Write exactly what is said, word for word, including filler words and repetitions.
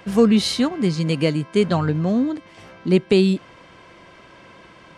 L'évolution des inégalités dans le monde, les pays